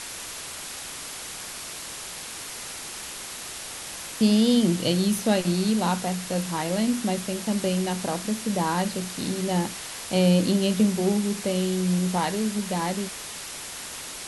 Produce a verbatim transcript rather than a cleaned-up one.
Sim, é isso aí, lá perto das Highlands, mas tem também na própria cidade, aqui na, é, em Edimburgo, tem vários lugares